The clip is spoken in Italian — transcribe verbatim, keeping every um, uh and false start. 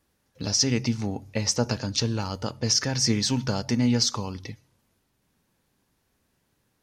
La serie tivù è stata cancellata per scarsi risultati negli ascolti.